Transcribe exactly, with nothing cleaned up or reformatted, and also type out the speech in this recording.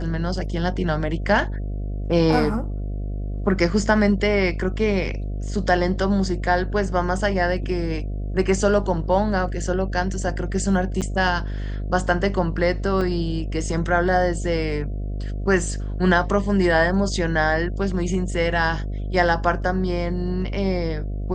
al menos aquí en Latinoamérica, eh, Ajá. porque justamente creo que su talento musical pues va más allá de que, de que solo componga o que solo cante, o sea, creo que es un artista bastante completo y que siempre habla desde pues una profundidad emocional pues muy sincera y a la par también... eh,